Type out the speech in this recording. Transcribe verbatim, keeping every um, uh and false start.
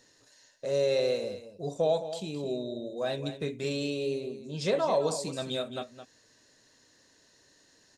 é, o rock, o a M P B em geral, assim, na minha, na,